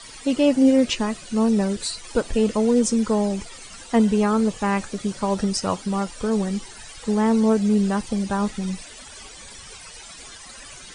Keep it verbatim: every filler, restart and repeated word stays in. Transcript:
He gave neither check nor notes, but paid always in gold, and beyond the fact that he called himself Mark Berwin, the landlord knew nothing about him.